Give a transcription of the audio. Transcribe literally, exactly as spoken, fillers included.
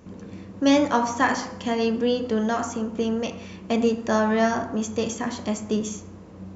men of such calibre do not simply make editorial mistakes such as this